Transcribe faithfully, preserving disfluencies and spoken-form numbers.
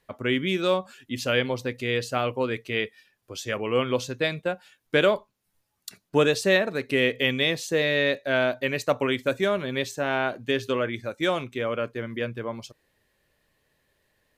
prohibido y sabemos de que es algo de que pues se abolió en los setenta, pero puede ser de que en, ese, uh, en esta polarización, en esa desdolarización que ahora también te vamos a